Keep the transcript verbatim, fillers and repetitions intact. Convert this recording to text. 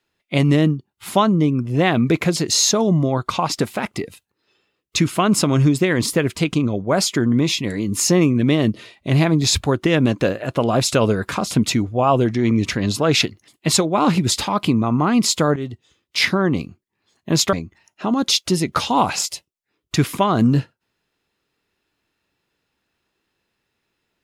and then funding them because it's so more cost effective to fund someone who's there instead of taking a Western missionary and sending them in and having to support them at the at the lifestyle they're accustomed to while they're doing the translation. And so while he was talking, my mind started churning and starting, how much does it cost to fund